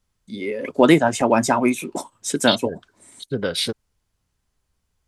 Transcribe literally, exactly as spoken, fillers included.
以国内的小玩家为主，是这样说吗？是的，是。